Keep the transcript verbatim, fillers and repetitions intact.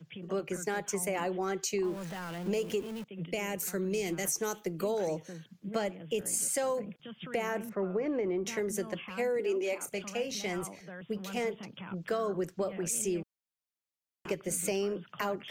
The book is not to say I want to make it bad for men. That's not the goal. But it's so bad for women in terms of the parroting, the expectations. We can't go with what we see. Get the same outcome.